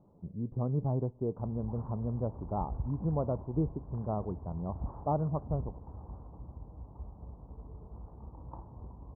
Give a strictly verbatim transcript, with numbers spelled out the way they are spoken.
이 변이 바이러스에 감염된 감염자 수가 이 주마다 두 배씩 증가하고 있다며 빠른 확산 속